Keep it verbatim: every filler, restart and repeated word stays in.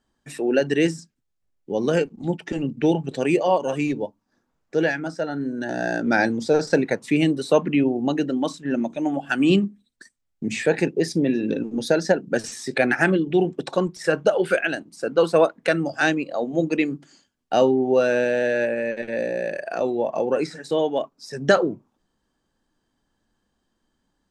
في ولاد رزق، والله متقن الدور بطريقه رهيبه. طلع مثلا آه، مع المسلسل اللي كانت فيه هند صبري وماجد المصري لما كانوا محامين. مش فاكر اسم المسلسل، بس كان عامل دور بإتقان، تصدقه فعلا تصدقه، سواء كان محامي او مجرم او آه، او او رئيس عصابة، صدقه.